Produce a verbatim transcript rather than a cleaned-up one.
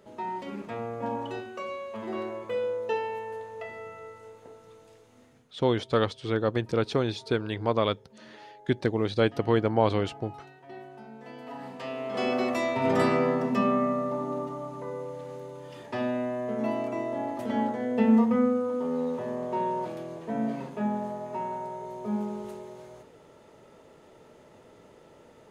Soojustagastusega ventilatsioonisüsteem ning madalat küttekulusid aitab hoida maasoojuspump.